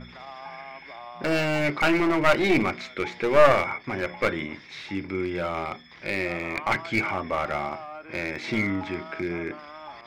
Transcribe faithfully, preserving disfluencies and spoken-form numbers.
えー、買い物がいい街としては、まあ、やっぱり渋谷、えー、秋葉原、えー、新宿、